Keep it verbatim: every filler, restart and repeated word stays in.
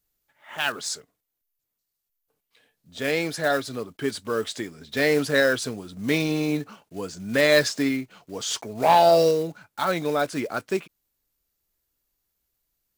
Harrison. James Harrison of the Pittsburgh Steelers. James Harrison was mean, was nasty, was strong. I ain't gonna lie to you. I think